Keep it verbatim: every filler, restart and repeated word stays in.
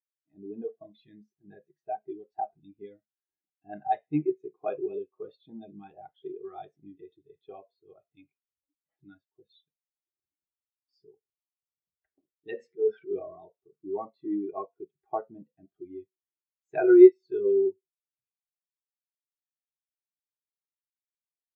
and window functions, and that's exactly what's happening here. And I think it's a quite valid question that might actually arise in your day-to-day job. So I think it's a nice question. So let's go through our output. We want to output department employee salaries. So